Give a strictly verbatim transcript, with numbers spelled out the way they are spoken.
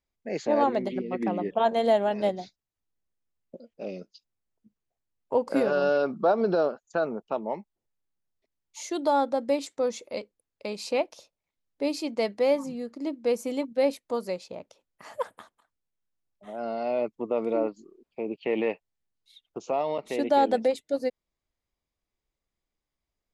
Neyse her Devam gün bir edelim yeni bakalım. bilgi. Daha neler var neler. Evet. Evet. Okuyorum. Ee, ben mi de sen mi? Tamam. Şu dağda beş boş e- eşek, beşi de bez yüklü besili beş boz eşek. Ee, evet bu da biraz tehlikeli. Kısa ama Şu dağda tehlikeli. beş boz